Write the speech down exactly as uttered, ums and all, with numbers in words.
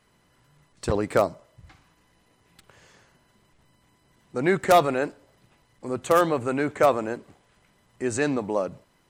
till he come. The new covenant, the term of the new covenant, is in the blood.